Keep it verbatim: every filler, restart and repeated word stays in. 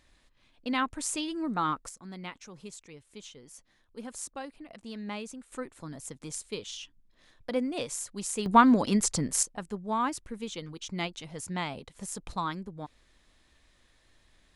In our preceding remarks on the natural history of fishes, we have spoken of the amazing fruitfulness of this fish. But in this, we see one more instance of the wise provision which nature has made for supplying the want.